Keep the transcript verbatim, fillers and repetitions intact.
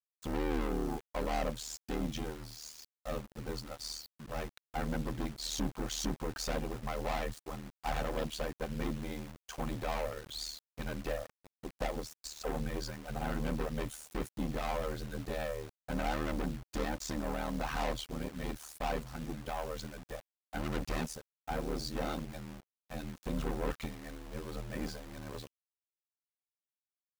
through a lot of stages of the business. Like, I remember being super, super excited with my wife when I had a website that made me twenty dollars in a day. That was so amazing. And I remember it made fifty dollars in a day. And then I remember dancing around the house when it made five hundred dollars in a day. I remember dancing. I was young, and, and things were working, and it was amazing, and it was